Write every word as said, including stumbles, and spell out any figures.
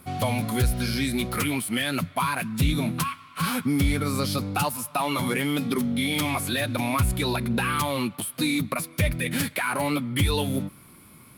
Том квесты жизни, Крым, смена парадигм. Мир зашатался, стал на время другим, а следом маски, локдаун, пустые проспекты, корона била в